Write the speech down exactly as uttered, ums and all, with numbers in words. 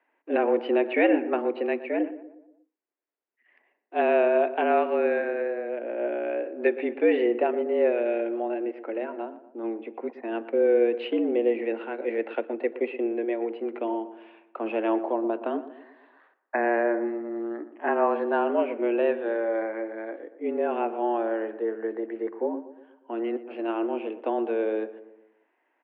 La routine actuelle, ma routine actuelle. Euh, alors, euh, depuis peu, j'ai terminé euh, mon année scolaire, là. Donc, du coup, c'est un peu chill, mais là, je vais te, ra- je vais te raconter plus une de mes routines quand, quand j'allais en cours le matin. Euh, alors, généralement, je me lève euh, une heure avant euh, le, dé- le début des cours. En une heure, généralement, j'ai le temps de,